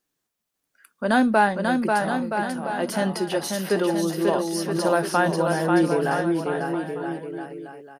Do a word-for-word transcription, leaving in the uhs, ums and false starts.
When I'm buying when I'm buying I'm buying I tend to just fiddle with lots until I find one I really like.